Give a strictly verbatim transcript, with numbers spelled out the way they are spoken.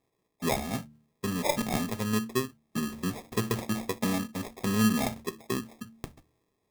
Ja, finde ich ein anderes Mittel, die Hilfsbereitlicheren ins Terminmaß zu prüfen.